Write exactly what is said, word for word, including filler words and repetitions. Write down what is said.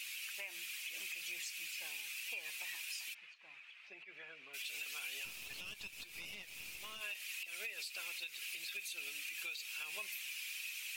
them to introduce themselves. Pierre, perhaps you could start. Thank you very much, Anna Maria. I'm delighted to be here. My career started in Switzerland because I want